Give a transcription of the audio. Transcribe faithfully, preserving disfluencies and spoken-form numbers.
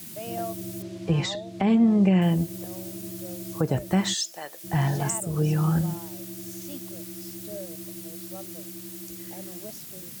és engedd, hogy a tested ellazuljon.